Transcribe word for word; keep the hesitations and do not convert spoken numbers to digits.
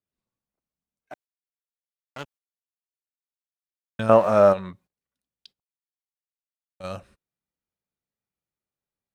Now, um, uh